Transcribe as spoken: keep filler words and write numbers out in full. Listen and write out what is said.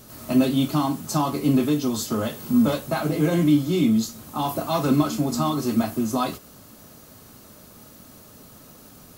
and that you can't target individuals through it, mm. but that would, it would only be used after other much more targeted methods like